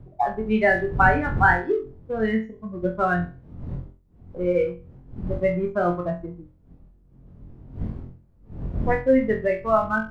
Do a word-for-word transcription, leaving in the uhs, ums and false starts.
diría de país a país, todo eso cuando estaban eh, independizados, por así decirlo. Factor interpretó a más